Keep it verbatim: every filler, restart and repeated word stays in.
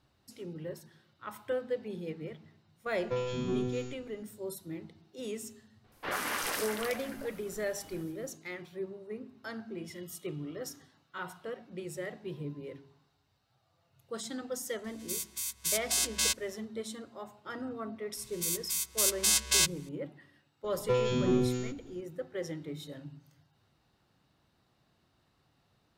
stimulus after the behavior, while negative reinforcement is providing a desired stimulus and removing unpleasant stimulus after desired behavior. Question number seven is, dash is the presentation of unwanted stimulus following behavior. Positive punishment is the presentation.